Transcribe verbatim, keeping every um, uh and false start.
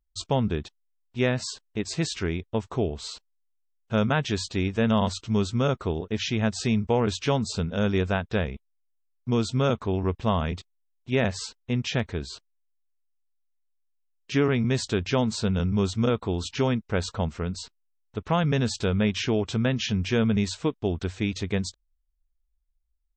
responded, "Yes, it's history, of course." Her Majesty then asked Ms Merkel if she had seen Boris Johnson earlier that day. Ms Merkel replied, "Yes, in Chequers." During Mister Johnson and Ms Merkel's joint press conference, the Prime Minister made sure to mention Germany's football defeat against